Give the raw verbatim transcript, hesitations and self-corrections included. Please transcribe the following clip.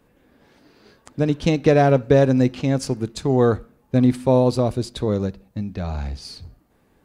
Then he can't get out of bed and they cancel the tour. Then he falls off his toilet and dies.